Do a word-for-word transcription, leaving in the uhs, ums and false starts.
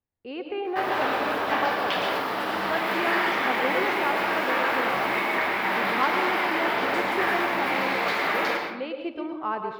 एतेन संश्लेषः सति तस्य खगोलशास्त्रविषयः विभाजनस्य सुनिश्चितं समये लेखितुम् आदिशत्।